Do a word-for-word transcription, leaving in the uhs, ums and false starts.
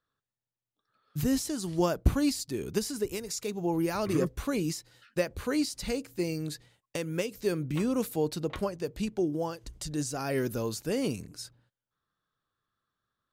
This is what priests do. This is the inescapable reality mm-hmm. of priests, that priests take things and make them beautiful to the point that people want to desire those things.